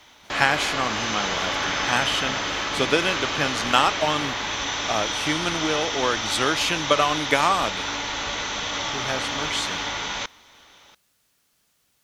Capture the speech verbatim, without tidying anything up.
Passion on whom I will have compassion, so then it depends not on uh, human will or exertion, but on God who has mercy.